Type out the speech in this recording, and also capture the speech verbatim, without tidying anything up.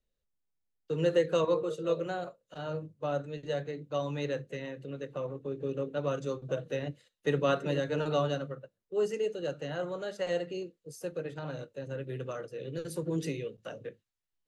तुमने देखा होगा कुछ लोग ना आ, बाद में जाके गांव में ही रहते हैं। तुमने देखा होगा कोई कोई लोग ना बाहर जॉब करते हैं, फिर बाद में जाके ना गांव जाना पड़ता है। वो इसीलिए तो जाते हैं यार, वो ना शहर की उससे परेशान हो जाते हैं सारे भीड़ भाड़ से, उन्हें सुकून चाहिए होता है फिर।